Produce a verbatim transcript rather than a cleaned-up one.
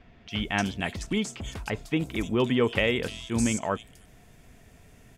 G Ms next week. I think it will be okay, assuming our